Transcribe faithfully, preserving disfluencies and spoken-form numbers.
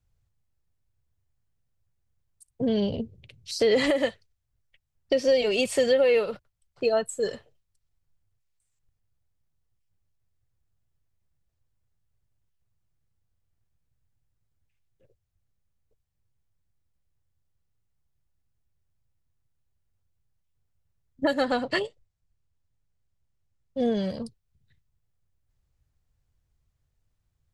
嗯，是，就是有一次就会有第二次。嗯。